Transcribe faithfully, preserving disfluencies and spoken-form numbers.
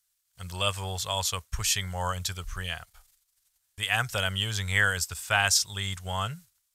and the level is also pushing more into the preamp. The amp that I'm using here is the Fast Lead one.